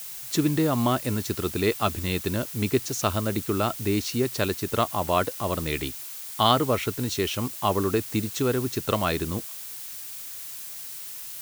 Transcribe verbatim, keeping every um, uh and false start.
കിച്ചുവിന്റെ അമ്മ എന്ന ചിത്രത്തിലെ അഭിനയത്തിന് മികച്ച സഹനടിക്കുള്ള ദേശീയ ചലച്ചിത്ര അവാർഡ് അവർ നേടി, ആറ് വർഷത്തിന് ശേഷം അവളുടെ തിരിച്ചുവരവ് ചിത്രമായിരുന്നു.